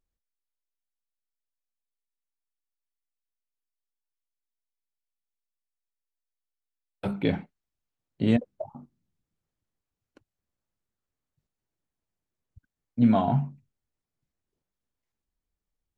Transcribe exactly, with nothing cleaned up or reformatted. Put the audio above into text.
だっけ。いや、今